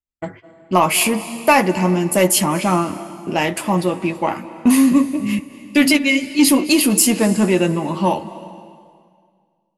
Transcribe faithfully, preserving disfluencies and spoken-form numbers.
老师带着他们在墙上来创作壁画。就这边艺术艺术气氛特别地浓厚。